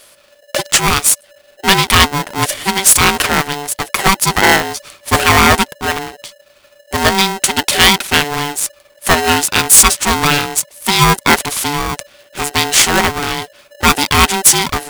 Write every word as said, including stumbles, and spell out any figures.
The dress, many patterned with hummus hand carvings of collective herbs for heraldic ornament, belonging to retired families from whose ancestral lands, field after field, has been shorn away by the urgency of